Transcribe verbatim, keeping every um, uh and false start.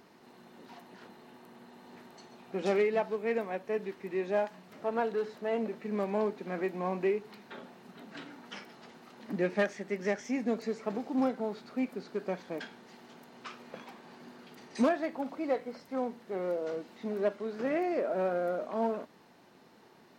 que j'avais élaboré dans ma tête depuis déjà pas mal de semaines, depuis le moment où tu m'avais demandé de faire cet exercice, donc ce sera beaucoup moins construit que ce que tu as fait. Moi, j'ai compris la question que tu nous as posée euh, en,